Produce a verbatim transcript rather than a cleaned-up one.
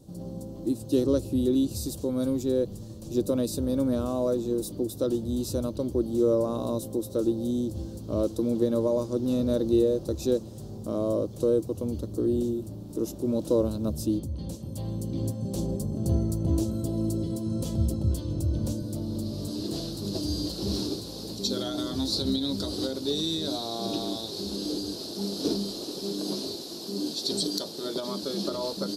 I v těchto chvílích si vzpomenu, že, že to nejsem jenom já, ale že spousta lidí se na tom podílela a spousta lidí tomu věnovala hodně energie, takže to je potom takový trošku motor hnací. Včera ráno jsem minul Kapverdy a ještě před Kapverdama to vypadalo tak